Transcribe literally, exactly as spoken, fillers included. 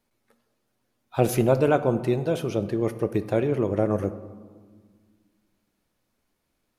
Al final de la contienda sus antiguos propietarios lograron recuperar la propiedad.